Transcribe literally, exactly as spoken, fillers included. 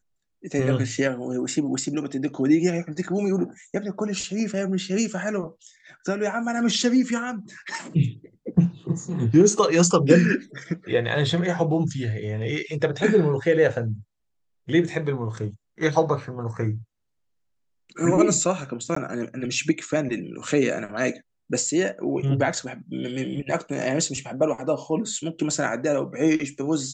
يتذكر الشيخ ويسيب ويسيب لقمه الديك ويجي ياكل ديك ويقوم يقول يا ابني كل الشريفه يا ابني الشريفه حلوه. قال له يا عم انا مش شريف يا عم. يا اسطى يا اسطى بجد يعني انا مش فاهم ايه حبهم فيها. يعني ايه انت بتحب الملوخيه ليه يا فندم؟ ليه بتحب الملوخيه؟ ايه حبك في الملوخيه؟ هو انا ليه؟ الصراحه كمصطفى انا انا مش بيك فان للملوخيه انا معاك، بس هي مم. وبالعكس بحب من من اكتر يعني مثلا مش بحبها لوحدها خالص، ممكن مثلا اعديها لو بعيش برز